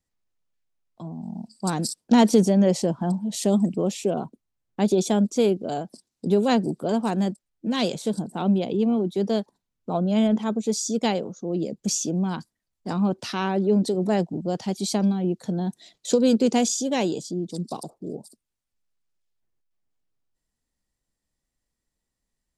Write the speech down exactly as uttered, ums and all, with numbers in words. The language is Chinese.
哦，哇，那这真的是很省很多事了。而且像这个，我觉得外骨骼的话，那那也是很方便，因为我觉得老年人他不是膝盖有时候也不行嘛，然后他用这个外骨骼，他就相当于可能，说不定对他膝盖也是一种保护。